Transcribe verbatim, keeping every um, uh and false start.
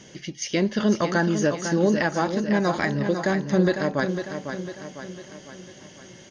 effizienteren Organisation erwartet man auch einen Rückgang von Mitarbeitern.